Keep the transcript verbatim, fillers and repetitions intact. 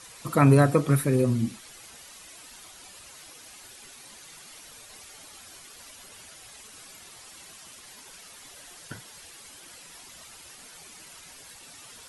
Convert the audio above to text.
Los candidatos preferidos míos.